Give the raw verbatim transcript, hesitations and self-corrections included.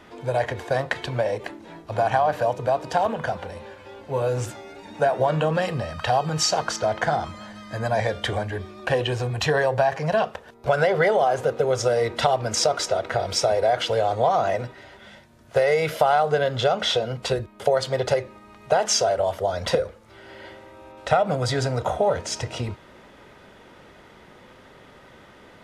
that I could think to make about how I felt about the Taubman Company was that one domain name, taubman sucks dot com. And then I had two hundred pages of material backing it up. When they realized that there was a taubman sucks dot com site actually online, they filed an injunction to force me to take that site offline too. Taubman was using the courts to keep